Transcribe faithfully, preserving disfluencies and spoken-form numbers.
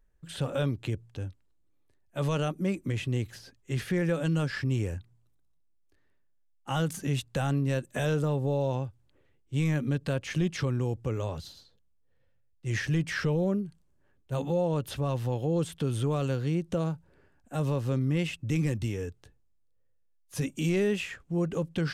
so umkippte. Aber das merkt mich nix, ich fiel ja in der Schnee. Als ich dann jetzt älter war, ging es mit dat Schlittschuhlope los. Die Schlittschuhe, da waren zwar verroste Soaleriter, aber für mich Dinge diet. Zuerst wurde auf der